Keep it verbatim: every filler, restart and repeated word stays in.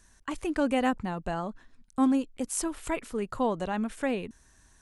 I think I'll get up now, Belle, only it's so frightfully cold that I'm afraid.